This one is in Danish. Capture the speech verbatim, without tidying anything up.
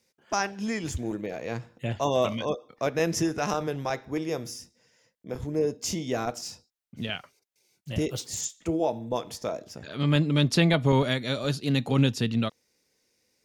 Bare en lille smule mere, ja. ja. Og, man... og, og den anden side, der har man Mike Williams med et hundrede og ti yards. Ja. ja. Det er et stort monster, altså. Ja, men man, man tænker på, at, at en af grundene til, at de nok